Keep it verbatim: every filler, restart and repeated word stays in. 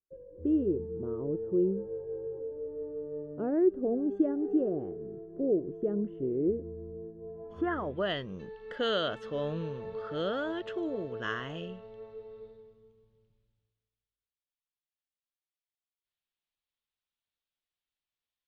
鬓毛衰。儿童相见不相识，笑问客从何处来。